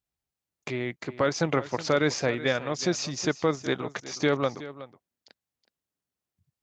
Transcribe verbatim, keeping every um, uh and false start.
que, que parecen reforzar esa idea. No sé si sepas de lo que te estoy hablando.